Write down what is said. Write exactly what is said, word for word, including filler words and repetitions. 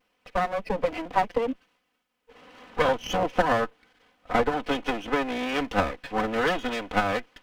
farmers who have been impacted? Well, so far, I don't think there's been any impact. When there is an impact,